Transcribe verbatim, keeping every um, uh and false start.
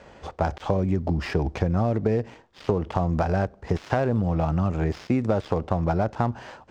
صحبت‌های گوشه و کنار به سلطان ولد پسر مولانا رسید و سلطان ولد هم